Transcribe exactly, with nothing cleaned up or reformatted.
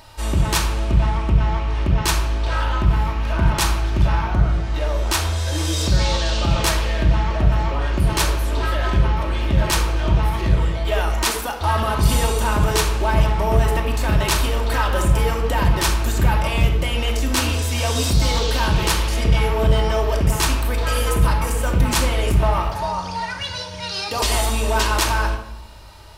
Don't ask me why I pop.